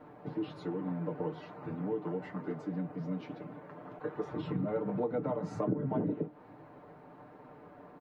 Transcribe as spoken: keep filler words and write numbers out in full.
услышать сегодня на допросе, что для него это, в общем-то, инцидент незначительный. Как вы слышали, наверное, благодарность самой маме.